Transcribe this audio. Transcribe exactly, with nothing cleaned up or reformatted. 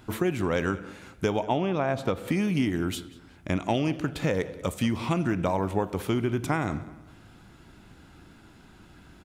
refrigerator that will only last a few years and only protect a few hundred dollars worth of food at a time.